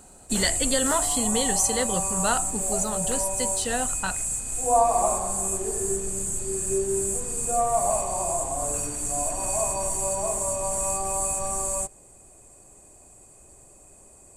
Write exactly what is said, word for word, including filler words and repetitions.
Il a également filmé le célèbre combat opposant Joe Stecher à